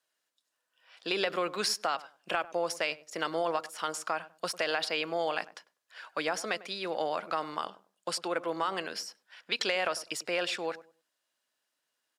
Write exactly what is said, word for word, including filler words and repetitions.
Lillebror Gustav drar på sig sina målvaktshandskar och ställer sig i målet. Och jag som är tio år gammal och storebror Magnus, vi klär oss i spelskjort